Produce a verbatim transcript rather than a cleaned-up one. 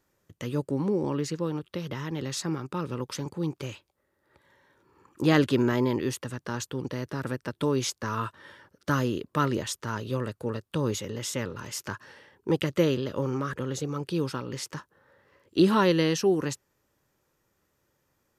että joku muu olisi voinut tehdä hänelle saman palveluksen kuin te. Jälkimmäinen ystävä taas tuntee tarvetta toistaa tai paljastaa jollekulle toiselle sellaista, mikä teille on mahdollisimman kiusallista. Ihailee suuresti